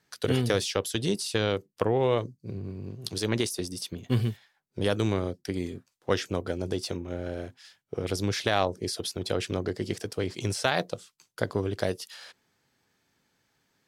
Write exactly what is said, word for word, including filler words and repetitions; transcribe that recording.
который mm. хотелось еще обсудить, про взаимодействие с детьми. Mm-hmm. Я думаю, ты очень много над этим э, размышлял, и, собственно, у тебя очень много каких-то твоих инсайтов, как вовлекать